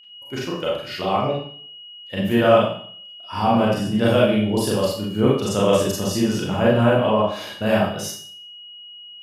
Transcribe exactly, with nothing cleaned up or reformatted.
Stuttgart geschlagen. Entweder haben halt diese Niederlage gegen Borussia was bewirkt, dass da was jetzt passiert ist in Heidenheim, aber naja, es